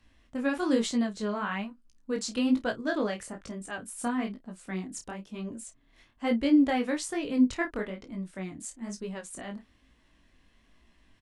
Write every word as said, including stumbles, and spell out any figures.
The Revolution of July, which gained but little acceptance outside of France by kings, had been diversely interpreted in France, as we have said.